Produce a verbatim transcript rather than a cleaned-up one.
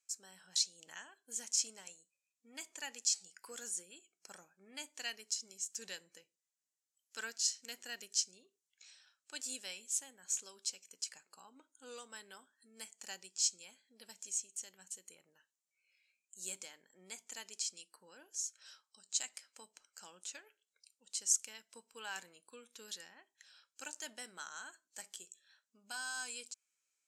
osmého října začínají netradiční kurzy pro netradiční studenty. Proč netradiční? Podívej se na slouček tečka com lomeno netradičně dva tisíce dvacet jedna. Jeden netradiční kurz o Czech pop culture, o české populární kultuře, pro tebe má taky báječný